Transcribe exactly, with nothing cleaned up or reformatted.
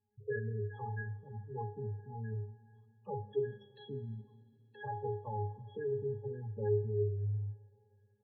在那个上面很多地方update to Kappa policy. So everything coming by the